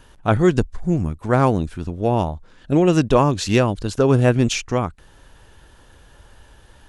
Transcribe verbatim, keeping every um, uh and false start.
I heard the puma growling through the wall, and one of the dogs yelped as though it had been struck.